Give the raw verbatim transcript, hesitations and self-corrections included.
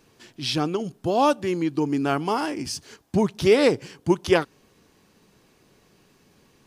já não podem me dominar mais. Por quê? Porque a